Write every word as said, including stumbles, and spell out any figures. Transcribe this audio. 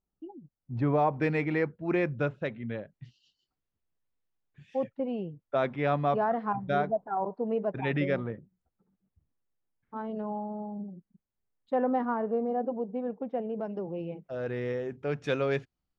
जवाब देने के लिए पूरे दस सेकंड है पुत्री। ताकि हम आप यार हाँ बताओ, तुम ही बता रेडी कर ले। I know. चलो मैं हार गई, मेरा तो बुद्धि बिल्कुल चलनी बंद हो गई है। अरे तो चलो इस